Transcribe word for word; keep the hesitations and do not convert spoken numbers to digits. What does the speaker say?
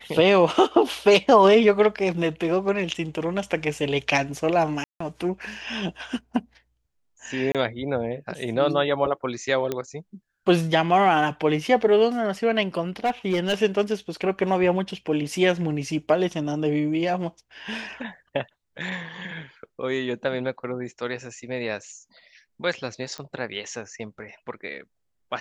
Feo, feo, eh. Yo creo que me pegó con el cinturón hasta que se le cansó la mano, tú. Sí, me imagino, ¿eh? Y no, no Sí. llamó a la policía o algo así. Pues llamaron a la policía, pero ¿dónde nos iban a encontrar? Y en ese entonces, pues creo que no había muchos policías municipales en donde vivíamos. Oye, yo también me acuerdo de historias así medias, pues las mías son traviesas siempre, porque